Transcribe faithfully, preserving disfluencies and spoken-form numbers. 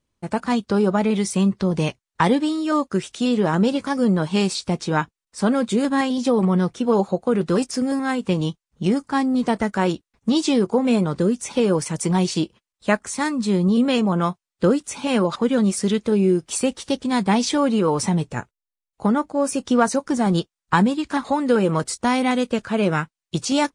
戦いと呼ばれる戦闘で、アルビン・ヨーク率いるアメリカ軍の兵士たちは、そのじゅうばい以上もの規模を誇るドイツ軍相手に勇敢に戦い、にじゅうごめいのドイツ兵を殺害し、ひゃくさんじゅうにめいものドイツ兵を捕虜にするという奇跡的な大勝利を収めた。この功績は即座にアメリカ本土へも伝えられて彼は一躍